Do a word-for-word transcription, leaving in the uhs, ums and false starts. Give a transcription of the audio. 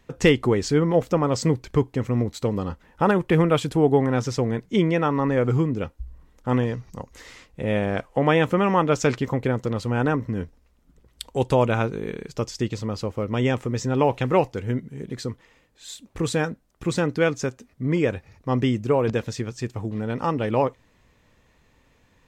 takeaways, hur ofta man har snott pucken från motståndarna. Han har gjort det hundratjugotvå gånger den här säsongen. Ingen annan är över hundra. Han är, ja. eh, om man jämför med de andra Selke-konkurrenterna som jag har nämnt nu och tar det här eh, statistiken som jag sa förut, man jämför med sina lagkamrater, hur, hur liksom procent, procentuellt sett mer man bidrar i defensiva situationer än andra i lag.